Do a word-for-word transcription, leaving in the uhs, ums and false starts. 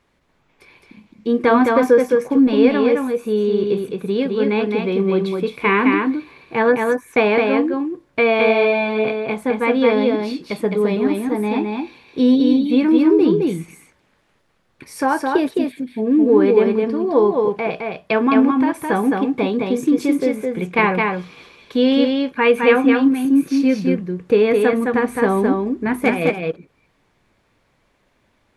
Então, as pessoas que comeram esse, esse trigo, né, que veio modificado, elas, elas pegam é, essa variante, essa doença, né, e viram zumbis. Só, Só que, que esse fungo, fungo ele é ele muito, muito louco. louco. É, é, uma é uma mutação, mutação que tem, que, que os cientistas explicaram, que faz, faz realmente, realmente sentido ter, ter essa mutação, mutação na série.